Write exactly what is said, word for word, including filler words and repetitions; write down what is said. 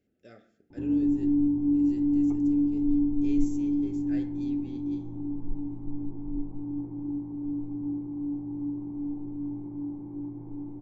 Yeah, I don't know, is it is it this active? Okay, A C H I E V E.